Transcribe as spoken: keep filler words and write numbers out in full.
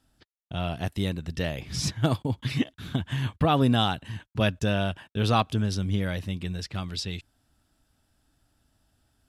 uh, at the end of the day. So probably not, but uh, there's optimism here, I think, in this conversation.